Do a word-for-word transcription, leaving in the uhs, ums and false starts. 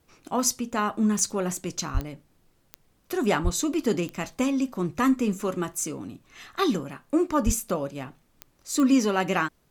ospita una scuola speciale. Troviamo subito dei cartelli con tante informazioni. Allora, un po' di storia. Sull'Isola Grande